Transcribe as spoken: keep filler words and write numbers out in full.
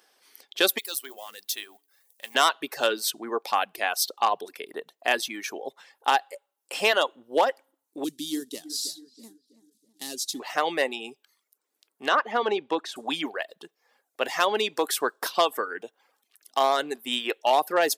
just because we wanted to, and not because we were podcast obligated, as usual. Uh, Hannah, what would be your guess as to how many, not how many books we read, but how many books were covered on the Authorized